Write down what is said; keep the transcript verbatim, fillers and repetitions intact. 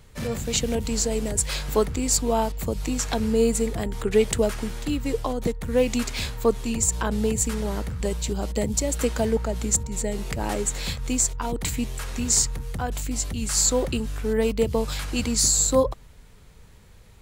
Professional designers for this work, for this amazing and great work. We give you all the credit for this amazing work that you have done. Just take a look at this design, guys. This outfit, this outfit is so incredible. It is so